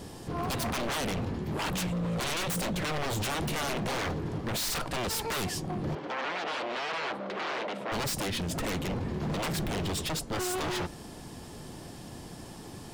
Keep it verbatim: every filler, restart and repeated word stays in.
It's providing, watching, the instant terminal's John-carrying air, which sucked into space. This station's taken. The next page is just the solution.